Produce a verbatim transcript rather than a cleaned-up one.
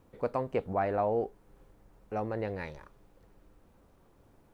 ก็ต้องเก็บไว้แล้วแล้วมันยังไงอ่ะ